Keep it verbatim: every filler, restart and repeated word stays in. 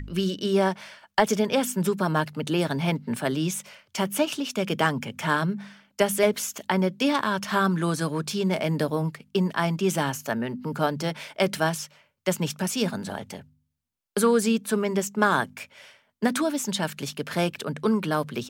wie ihr, als ihr den ersten Supermarkt mit leeren Händen verließ, tatsächlich der Gedanke kam, dass selbst eine derart harmlose Routineänderung in ein Desaster münden konnte, etwas, das nicht passieren sollte. So sieht zumindest Mark, naturwissenschaftlich geprägt und unglaublich